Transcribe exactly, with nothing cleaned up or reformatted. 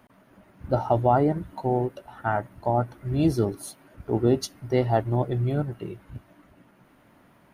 The Hawaiian court had caught measles, to which they had no immunity.